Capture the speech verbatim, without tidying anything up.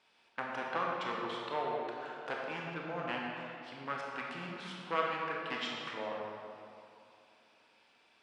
and the doctor was told that in the morning he must begin scrubbing the kitchen floor.